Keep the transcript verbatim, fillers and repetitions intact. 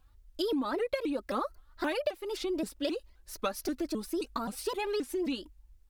ఈ మానిటర్ యొక్క high definition display స్పష్టత చూసి ఆశ్చర్యం వేసింది.